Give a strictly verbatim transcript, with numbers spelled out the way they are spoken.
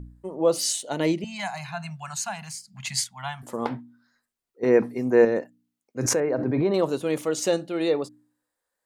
was an idea I had in Buenos Aires, which is where I'm from. Uh, in the, let's say, at the beginning of the twenty-first century, I was